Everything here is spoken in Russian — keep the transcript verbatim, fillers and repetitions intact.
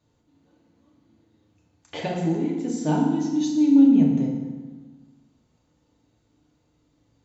козлы эти самые смешные моменты